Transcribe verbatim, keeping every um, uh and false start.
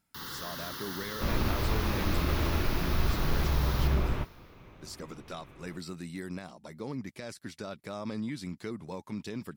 Sought after rare and household names in the collection. Discover the top flavors of the year now by going to Caskers dot com and using code welcome ten for